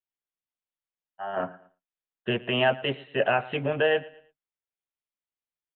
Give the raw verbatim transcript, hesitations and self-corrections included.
Ah, porque tem a terceira, a segunda é